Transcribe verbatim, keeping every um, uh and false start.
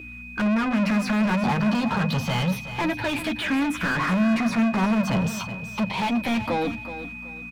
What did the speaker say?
A low interest rate on everyday purchases, and a place to transfer high interest rate balances. Depend Fed Gold.